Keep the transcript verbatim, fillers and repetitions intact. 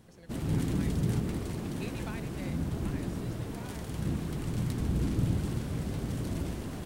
Anybody that my assistant